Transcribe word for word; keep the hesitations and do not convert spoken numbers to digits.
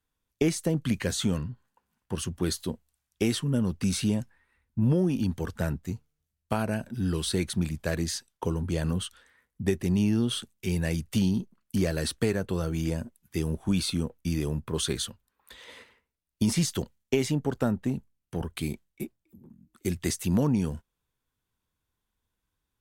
Esta implicación, por supuesto, es una noticia muy importante para los exmilitares colombianos detenidos en Haití y a la espera todavía de un juicio y de un proceso. Insisto, es importante porque el testimonio